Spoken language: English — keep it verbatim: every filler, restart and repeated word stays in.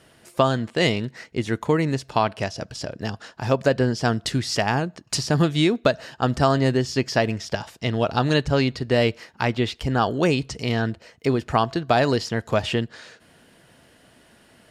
fun thing is recording this podcast episode. Now, I hope that doesn't sound too sad to some of you, but I'm telling you, this is exciting stuff. And what I'm going to tell you today, I just cannot wait. And it was prompted by a listener question.